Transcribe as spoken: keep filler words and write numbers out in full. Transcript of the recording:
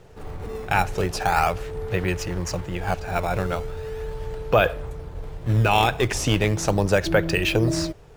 athletes have. Maybe it's even something you have to have, I don't know. But not exceeding someone's expectations